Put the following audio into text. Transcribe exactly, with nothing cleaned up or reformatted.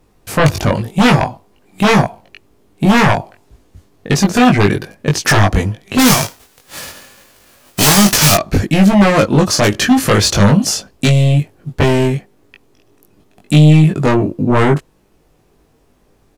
Fourth tone, yow, yow, yow. It's exaggerated. It's dropping, yow. One cup, even though it looks like two first tones, E, B, E, the word